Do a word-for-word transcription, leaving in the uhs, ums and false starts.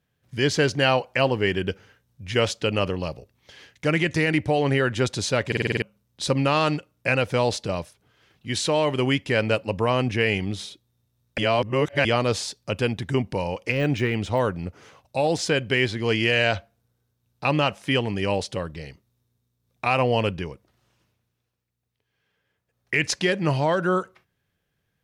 This has now elevated just another level. Going to get to Andy Pollin here in just a second. Some non-N F L stuff. You saw over the weekend that LeBron James, Giannis Antetokounmpo, and James Harden all said basically, yeah, I'm not feeling the All-Star game. I don't want to do it. It's getting harder